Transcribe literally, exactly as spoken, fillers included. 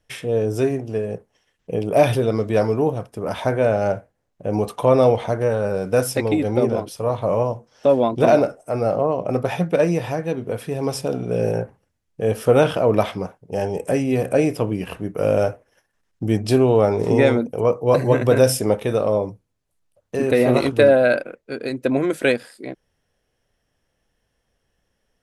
مش زي ال- الأهل لما بيعملوها بتبقى حاجة متقنة وحاجة دسمة اكيد وجميلة طبعا. بصراحة. اه طبعا لا طبعا. أنا أنا اه أنا بحب أي حاجة بيبقى فيها مثلا آه، آه، فراخ أو لحمة، يعني أي أي طبيخ بيبقى بيديله يعني إيه جامد. و- و- وجبة دسمة كده. اه انت إيه، يعني فراخ انت بال انت مهم فراخ يعني.